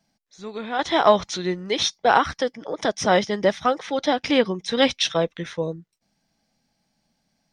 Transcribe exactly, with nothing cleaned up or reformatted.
So gehört er auch zu den nicht beachteten Unterzeichnern der Frankfurter Erklärung zur Rechtschreibreform.